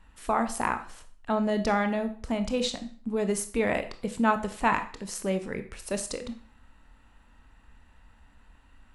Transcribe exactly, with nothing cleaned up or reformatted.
far south, on the d'Arnaud plantation, where the spirit, if not the fact, of slavery persisted.